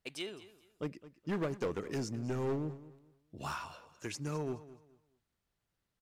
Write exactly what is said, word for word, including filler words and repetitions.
I do. Like, you're right, though. There is no, wow, there's no